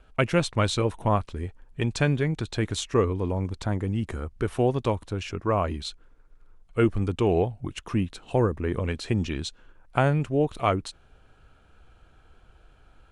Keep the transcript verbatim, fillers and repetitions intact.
I dressed myself quietly, intending to take a stroll along the Tanganyika before the doctor should rise, opened the door, which creaked horribly on its hinges, and walked out